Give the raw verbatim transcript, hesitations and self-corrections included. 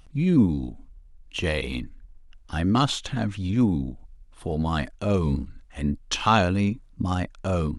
You, Jane. I must have you for my own, entirely my own.